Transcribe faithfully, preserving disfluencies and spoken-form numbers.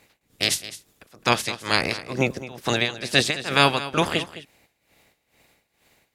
is fantastisch, maar is ook niet de top van de wereld. Dus er zitten wel wat ploegjes